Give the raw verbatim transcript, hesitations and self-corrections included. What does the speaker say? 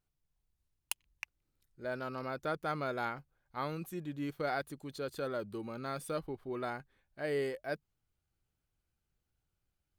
Le nɔnɔmetata me la, aŋutiɖiɖi ƒe atikutsetse le dome na seƒoƒo la eye et